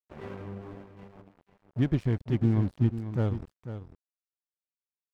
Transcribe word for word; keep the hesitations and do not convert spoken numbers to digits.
Wir beschäftigen uns mit der